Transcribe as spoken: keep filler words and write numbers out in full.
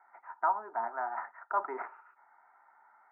nói với bạn là có việc.